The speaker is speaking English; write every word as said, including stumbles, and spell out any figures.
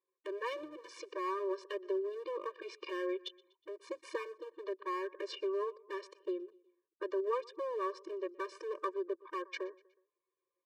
The man with the cigar was at the window of his carriage and said something to the guard as he rode past him, but the words were lost in the bustle of the departure.